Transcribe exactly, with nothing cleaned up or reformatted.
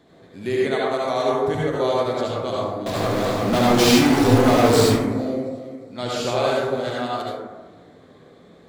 लेकिन अपना तारुफ फिर करवा देना चाहता हूँ, ना मुशीर हो ना वसीम हूँ, ना शायर हूँ,